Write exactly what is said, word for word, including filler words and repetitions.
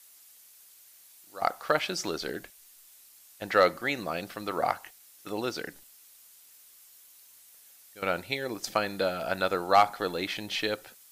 Rock crushes lizard, and draw a green line from the rock to the lizard. Go down here, let's find uh, another rock relationship